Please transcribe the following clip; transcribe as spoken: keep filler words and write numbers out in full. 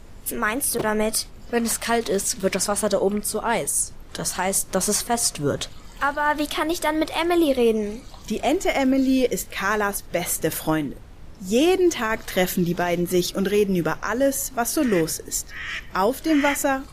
Was meinst du damit? Wenn es kalt ist, wird das Wasser da oben zu Eis. Das heißt, dass es fest wird. Aber wie kann ich dann mit Emily reden? Die Ente Emily ist Carlas beste Freundin. Jeden Tag treffen die beiden sich und reden über alles, was so los ist. Auf dem Wasser